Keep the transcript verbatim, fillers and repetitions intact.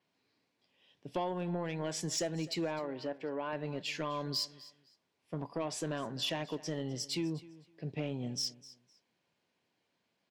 The following morning, less than seventy-two hours after arriving at Schramm's from across the mountains, Shackleton and his two companions